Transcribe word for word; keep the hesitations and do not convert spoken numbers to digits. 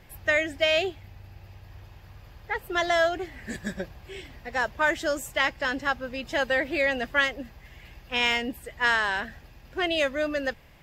It's Thursday. That's my load. I got partials stacked on top of each other here in the front, and uh, plenty of room in the